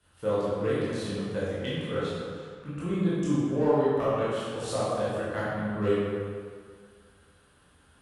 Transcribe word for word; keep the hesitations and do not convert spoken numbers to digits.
felt a greater sympathetic interest between the two Boer republics of South Africa and Great Britain.